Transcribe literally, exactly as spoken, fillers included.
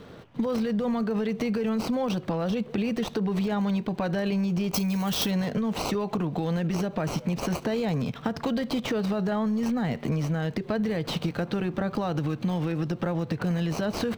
Возле дома, говорит Игорь, он сможет положить плиты, чтобы в яму не попадали ни дети, ни машины, но всю округу он обезопасить не в состоянии. Откуда течет вода, он не знает. Не знают и подрядчики, которые прокладывают новые водопровод и канализацию в